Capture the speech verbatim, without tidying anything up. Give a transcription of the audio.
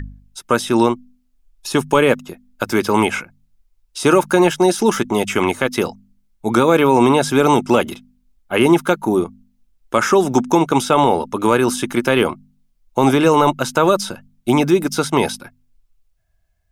— спросил он. «Все в порядке», — ответил Миша. Серов, конечно, и слушать ни о чем не хотел. Уговаривал меня свернуть лагерь. А я ни в какую. Пошел в губком комсомола, поговорил с секретарем. Он велел нам оставаться и не двигаться с места.